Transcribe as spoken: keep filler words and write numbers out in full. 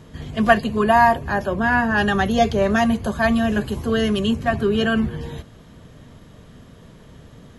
en particular a Tomás, a Ana María, que además en estos años en los que estuve de ministra tuvieron